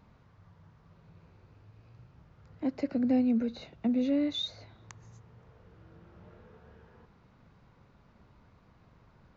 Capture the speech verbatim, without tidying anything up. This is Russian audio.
а ты когда-нибудь обижаешься